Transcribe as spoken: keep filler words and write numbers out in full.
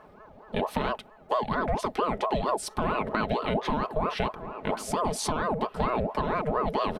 In fact, the elders appeared to be inspired by the angelic worship, and so Saul declared God worthy of